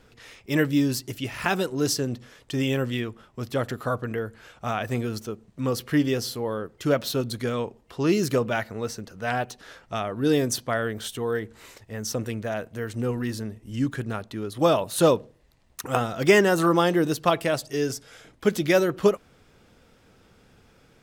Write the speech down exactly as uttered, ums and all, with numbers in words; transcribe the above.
interviews. If you haven't listened to the interview with Doctor Carpenter, uh, I think it was the most previous or two episodes ago, please go back and listen to that. Uh, really inspiring story and something that there's no reason you could not do as well. So uh, again, as a reminder, this podcast is put together, put